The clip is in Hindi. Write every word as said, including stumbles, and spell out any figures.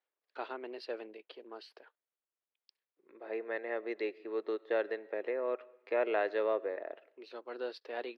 कहाँ? मैंने सेवन देखी है, मस्त है भाई। मैंने अभी देखी वो दो चार दिन पहले और क्या लाजवाब है यार, जबरदस्त है यार। एक